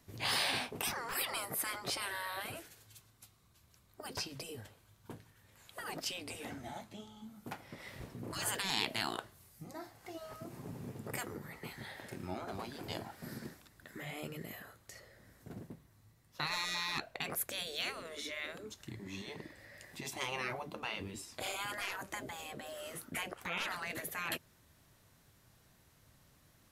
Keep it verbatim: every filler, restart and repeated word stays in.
Good morning, sunshine. What you doing? What you doing? Nothing. What's that doing? Nothing. Good morning. Good morning. What you doing? I'm hanging out. Uh, excuse you. Excuse you. Just hanging out with the babies. Hanging out with the babies. They finally decided